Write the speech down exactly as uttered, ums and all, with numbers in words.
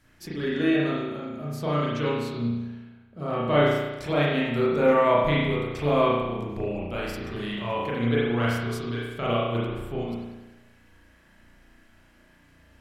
Basically, Liam and, and Simon Johnson uh, both claiming that there are people at the club, or the board basically, are getting a bit restless, a bit fed up with the performance.